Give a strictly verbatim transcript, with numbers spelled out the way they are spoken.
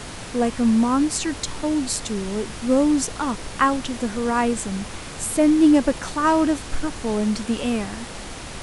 Like a monster toadstool, it rose up out of the horizon, sending up a cloud of purple into the air.